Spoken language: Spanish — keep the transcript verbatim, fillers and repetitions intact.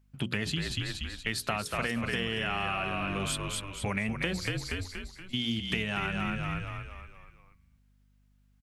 tu tesis, estás frente a los ponentes y te dan